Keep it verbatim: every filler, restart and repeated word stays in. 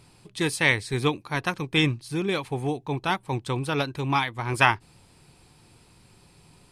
chia sẻ sử dụng khai thác thông tin, dữ liệu phục vụ công tác phòng chống gian lận thương mại và hàng giả.